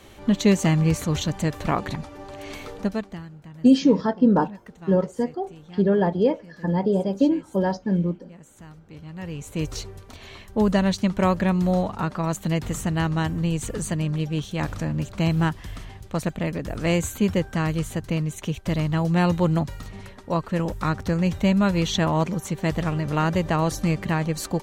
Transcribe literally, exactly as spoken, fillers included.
na čijoj zemlji slušate program. Dobar dan. Pisu jakin bat lortzeko kirolariek janariarekin jolasten dute. Ja sam Biljana Ristić. U današnjem programu, ako ostanete sa nama, niz zanimljivih i aktualnih tema, posle pregleda vesti, detalji sa teniskih terena u Melbourneu. U okviru aktualnih tema više o odluci federalne vlade da osnuje kraljevsku